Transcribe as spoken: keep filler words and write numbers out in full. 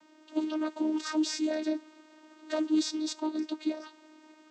Ondonako jauzi ere, galdu izan ezko geltokia da.